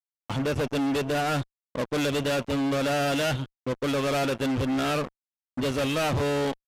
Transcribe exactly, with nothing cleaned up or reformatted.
محدثة بدعة وكل بدعة ضلالة وكل ضلالة في النار. جزا الله